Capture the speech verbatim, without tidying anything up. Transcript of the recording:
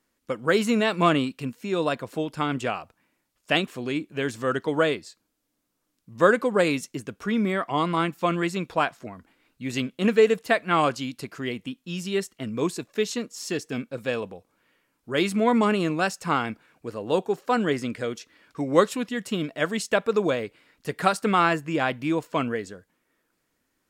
But raising that money can feel like a full-time job. Thankfully, there's Vertical Raise. Vertical Raise is the premier online fundraising platform using innovative technology to create the easiest and most efficient system available. Raise more money in less time with a local fundraising coach who works with your team every step of the way to customize the ideal fundraiser.